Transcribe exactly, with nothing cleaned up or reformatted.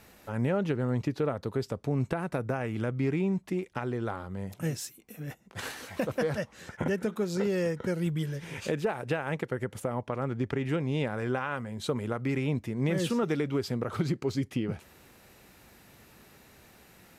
E oggi abbiamo intitolato questa puntata Dai labirinti alle lame. Eh sì, eh detto così è terribile. Eh già, già, anche perché stavamo parlando di prigionia, le lame, insomma i labirinti, nessuna eh sì. delle due sembra così positiva.